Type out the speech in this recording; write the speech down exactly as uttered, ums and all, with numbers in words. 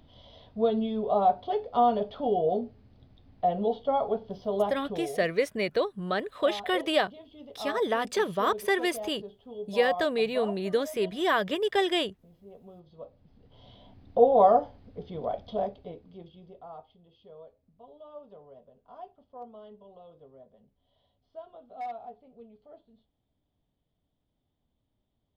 When you uh, click on a tool, and we'll start with the select tool. इस तरह की service ने तो मन खुश कर दिया। क्या लाजवाब सर्विस थी! यह तो मेरी उम्मीदों से भी आगे निकल गई। Or if you right click, it gives you the option to show it below the ribbon. I prefer mine below the ribbon. Some of uh, I think when you first